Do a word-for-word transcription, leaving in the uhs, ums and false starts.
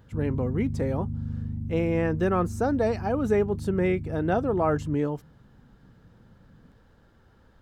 Rainbow Retail. And then on Sunday, I was able to make another large meal.